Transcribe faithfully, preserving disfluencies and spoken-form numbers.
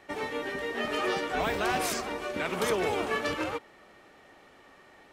Right, lads, that'll be all.